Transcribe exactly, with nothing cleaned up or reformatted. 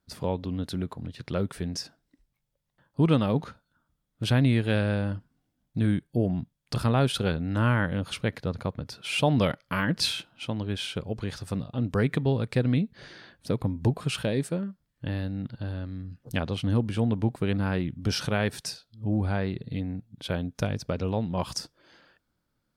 Het vooral doen natuurlijk omdat je het leuk vindt. Hoe dan ook. We zijn hier uh, nu om te gaan luisteren naar een gesprek dat ik had met Sander Aarts. Sander is uh, oprichter van de Unbreakable Academy. Hij heeft ook een boek geschreven. En um, ja, dat is een heel bijzonder boek waarin hij beschrijft hoe hij in zijn tijd bij de landmacht